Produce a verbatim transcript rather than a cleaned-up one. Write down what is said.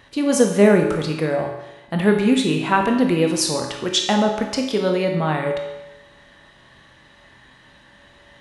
She was a very pretty girl, and her beauty happened to be of a sort which Emma particularly admired.